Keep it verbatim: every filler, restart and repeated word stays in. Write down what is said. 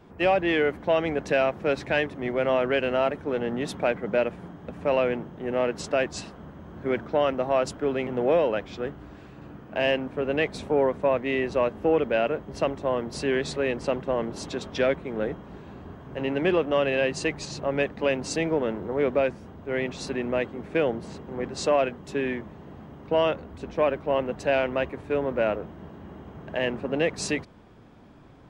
The idea of climbing the tower first came to me when I read an article in a newspaper about a, a fellow in the United States who had climbed the highest building in the world, actually. And for the next four or five years I thought about it, sometimes seriously and sometimes just jokingly. And in the middle of nineteen eighty-six I met Glenn Singleman, and we were both very interested in making films, and we decided to climb, to try to climb the tower and make a film about it. And for the next six